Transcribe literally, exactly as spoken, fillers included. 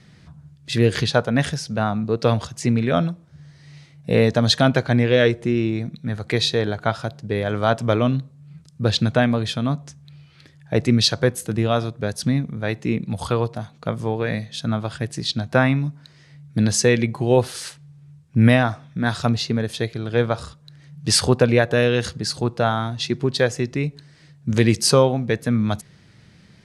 בשביל רכישת הנכס, באותו חצי מיליון. את המשכנתה כנראה הייתי מבקש לקחת בהלוואת בלון בשנתיים הראשונות. הייתי משפץ את הדירה הזאת בעצמי, והייתי מוכר אותה כעבור שנה וחצי, שנתיים, מנסה לגרוף מאה, מאה וחמישים אלף שקל רווח, בזכות עליית הערך, בזכות השיפוט שעשיתי, וליצור בעצם